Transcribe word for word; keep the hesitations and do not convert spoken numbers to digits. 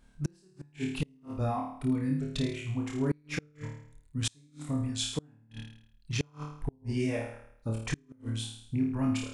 This adventure came about through an invitation which Ray Churchill received from his friend Jacques Pourbiere of Two Rivers, New Brunswick.